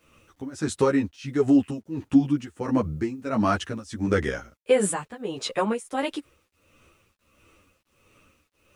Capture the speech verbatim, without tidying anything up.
Como essa história antiga voltou com tudo de forma bem dramática na Segunda Guerra. Exatamente. É uma história que